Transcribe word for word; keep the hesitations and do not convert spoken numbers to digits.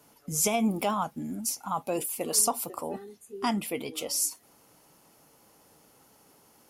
Zen gardens are both philosophical and religious.